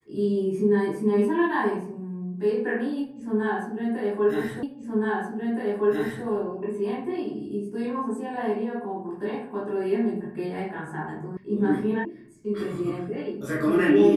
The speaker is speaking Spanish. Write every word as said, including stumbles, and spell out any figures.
y sin, a- sin avisarle a nadie, sin pedir permiso, nada, simplemente dejó el puesto, hizo nada, simplemente dejó el puesto el presidente y, y estuvimos así a la deriva como por tres, cuatro días mientras que ella descansaba. Entonces, Uy. imagínate, sin presidente y, O sea, como y una niña